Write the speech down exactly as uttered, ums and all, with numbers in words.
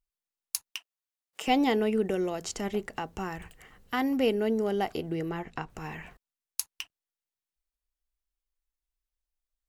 Kenya noyudo loch tarik apar. An be nonyuola e dwe mar apar.